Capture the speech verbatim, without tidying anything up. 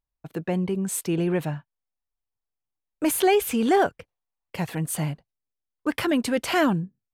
of the bending, steely river. "Miss Lacey, look," Catherine said. "We're coming to a town.